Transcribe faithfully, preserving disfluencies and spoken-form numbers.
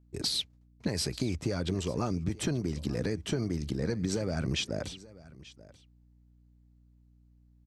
Neyse ki ihtiyacımız olan bütün bilgileri, tüm bilgileri bize vermişler.